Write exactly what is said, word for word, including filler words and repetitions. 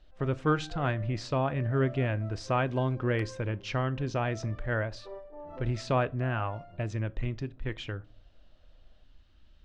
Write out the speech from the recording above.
For the first time he saw in her again the sidelong grace that had charmed his eyes in Paris, but he saw it now as in a painted picture.